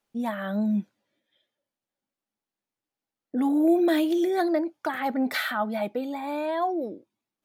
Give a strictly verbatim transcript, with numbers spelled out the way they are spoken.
ยัง รู้ไหม เรื่องนั้นกลายเป็นข่าวใหญ่ไปแล้ว